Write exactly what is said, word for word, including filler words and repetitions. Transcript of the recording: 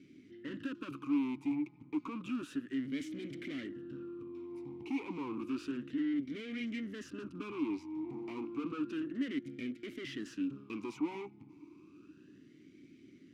on top of creating a conducive investment climate. Key among this include lowering investment barriers and promoting merit and efficiency. In this way,